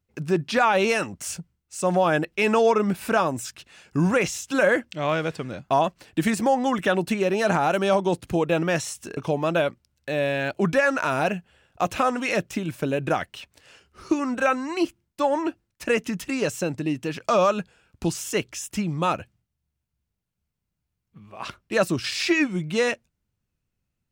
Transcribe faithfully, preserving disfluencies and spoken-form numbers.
The Giant, som var en enorm fransk wrestler. Ja, jag vet om det. Ja, det finns många olika noteringar här, men jag har gått på den mest kommande. Eh, och den är att han vid ett tillfälle drack etthundranitton trettiotre centiliters öl på sex timmar. Va? Det är alltså tjugo